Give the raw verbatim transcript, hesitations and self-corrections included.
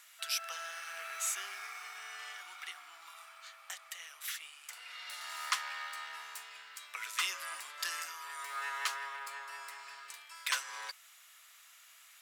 Juntos para sempre, amor, até o fim. Perdido no teu calor.